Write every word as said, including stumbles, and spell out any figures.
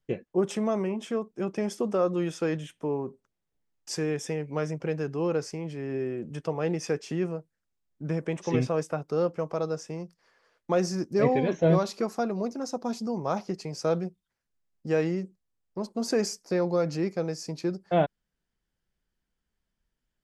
É. Ultimamente eu, eu tenho estudado isso aí de, tipo, ser, ser mais empreendedor, assim, de, de tomar iniciativa, de repente começar Sim, uma startup, uma parada assim. Mas é eu, eu interessante. acho que eu falho muito nessa parte do marketing, sabe? E aí, não, não sei se tem alguma dica nesse sentido. Ah,